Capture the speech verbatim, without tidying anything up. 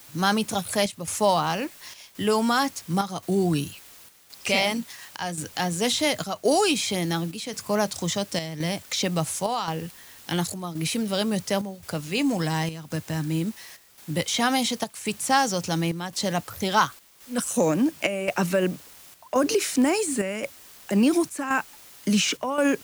מה מתרחש בפועל, לעומת מה ראוי. כן? אז, אז זה שראוי שנרגיש את כל התחושות האלה, כשבפועל אנחנו מרגישים דברים יותר מורכבים אולי, הרבה פעמים, שם יש את הקפיצה הזאת למימד של הבחירה. נכון, אבל עוד לפני זה, אני רוצה לשאול